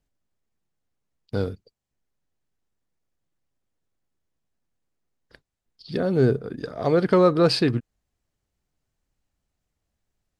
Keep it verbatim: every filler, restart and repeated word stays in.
Evet. Yani ya Amerikalılar biraz şey